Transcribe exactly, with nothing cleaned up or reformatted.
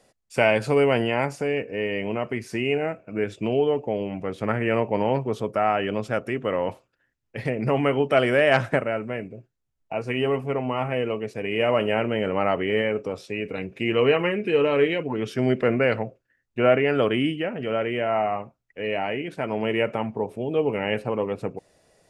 O sea, eso de bañarse en una piscina desnudo con personas que yo no conozco, eso está, yo no sé a ti, pero eh, no me gusta la idea realmente. Así que yo prefiero más eh, lo que sería bañarme en el mar abierto, así, tranquilo. Obviamente yo lo haría porque yo soy muy pendejo. Yo lo haría en la orilla, yo lo haría eh, ahí, o sea, no me iría tan profundo porque nadie sabe lo que se puede.